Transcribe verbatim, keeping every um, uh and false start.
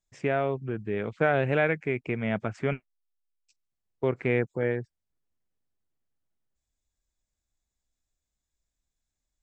iniciado desde, o sea, es el área que, que me apasiona porque pues